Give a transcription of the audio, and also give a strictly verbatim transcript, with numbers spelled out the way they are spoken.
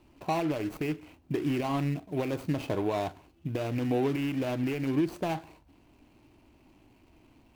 پال رئیسي د ایران ولسمشر و. د نوموړي له مړینې وروسته